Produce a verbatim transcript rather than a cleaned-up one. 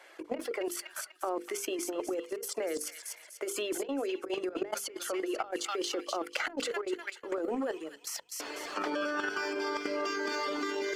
significance of the season with listeners. This evening we bring you a message from the Archbishop of Canterbury, Rowan Williams.